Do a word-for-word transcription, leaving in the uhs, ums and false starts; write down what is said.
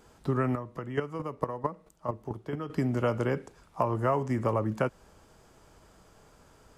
Durant el període de prova, el porter no tindrà dret al gaudi de l'habitatge